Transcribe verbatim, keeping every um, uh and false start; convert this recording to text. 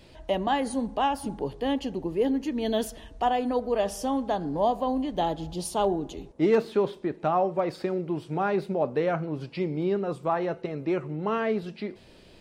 É mais um passo importante do governo de Minas para a inauguração da nova unidade de saúde. Esse hospital vai ser um dos mais modernos de Minas, vai atender mais de